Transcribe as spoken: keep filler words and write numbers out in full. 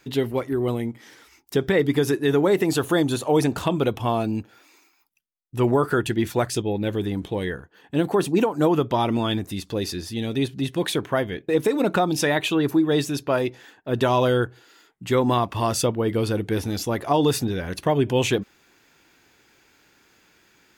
of what you're willing to pay, because it, the way things are framed is always incumbent upon the worker to be flexible, never the employer. And of course, we don't know the bottom line at these places. You know, these these books are private. If they want to come and say, actually, if we raise this by a dollar, Joe Ma Pa Subway goes out of business, like, I'll listen to that. It's probably bullshit.